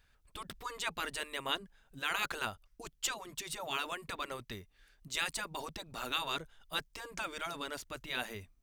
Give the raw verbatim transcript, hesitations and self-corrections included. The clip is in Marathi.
तुटपुंजे पर्जन्यमान लडाखला उच्च उंचीचे वाळवंट बनवते, ज्याच्या बहुतेक भागावर अत्यंत विरळ वनस्पती आहे.